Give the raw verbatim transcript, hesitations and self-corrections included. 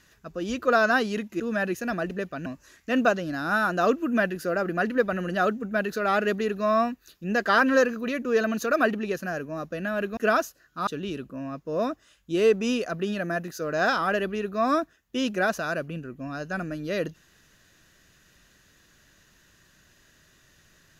அப்போ ஈக்குவலாக தான் இருக்குது. டூ மேட்ரிக்ஸை நான் மல்டிப்ளை பண்ணணும். தென் பார்த்தீங்கன்னா அந்த அவுட்புட் மேட்ரிக்ஸோட அப்படி மல்டிப்ளை பண்ண முடிஞ்சு அவுட்புட் மேட்ரிக்ஸோட ஆர்டர் எப்படி இருக்கும்? இந்த கார்னரில் இருக்கக்கூடிய டூ எலமெண்ட்ஸோட மல்டிப்ளிகேஷனாக இருக்கும். அப்போ என்ன இருக்கும்? கிராஸ் ஆர் சொல்லி இருக்கும். அப்போது ஏபி அப்படிங்கிற மேட்ரிக்ஸோட ஆர்டர் எப்படி இருக்கும்? பி கிராஸ் ஆர் அப்படின்னு இருக்கும். அதுதான் நம்ம இங்கே எடுத்து